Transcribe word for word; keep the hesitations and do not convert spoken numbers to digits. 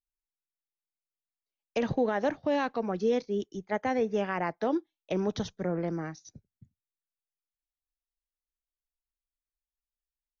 El jugador juega como Jerry y trata de llegar a Tom en muchos problemas.